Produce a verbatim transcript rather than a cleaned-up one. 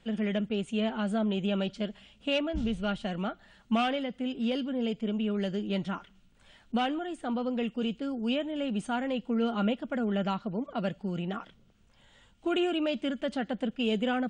செய்தியாளர்களிடம் பேசிய அசாம் நிதியமைச்சர் ஹேமந்த் பிஸ்வா சர்மா மாநிலத்தில் இயல்பு நிலை திரும்பியுள்ளது என்றார். வன்முறை சம்பவங்கள் குறித்து உயர்நிலை விசாரணைக்குழு அமைக்கப்பட உள்ளதாகவும் அவர் கூறினார். குடியுரிமை திருத்தச் சட்டத்திற்கு எதிரான